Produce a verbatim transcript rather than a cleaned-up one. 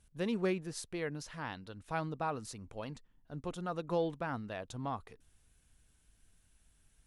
Then he weighed the spear in his hand and found the balancing point and put another gold band there to mark it.